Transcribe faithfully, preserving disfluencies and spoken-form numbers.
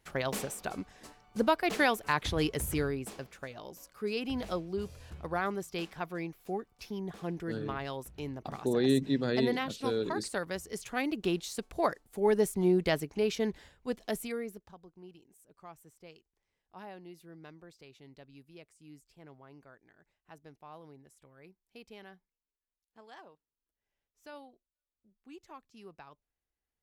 trail system. The Buckeye Trail is actually a series of trails, creating a loop around the state covering fourteen hundred miles in the process. And the National Park Service is trying to gauge support for this new designation with a series of public meetings across the state. Ohio Newsroom member station W V X U's Tana Weingartner has been following the story. Hey, Tana. Hello. So we talked to you about